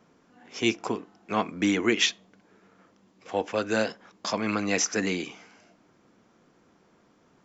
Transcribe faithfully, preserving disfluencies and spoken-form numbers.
he could not be reached for further comment yesterday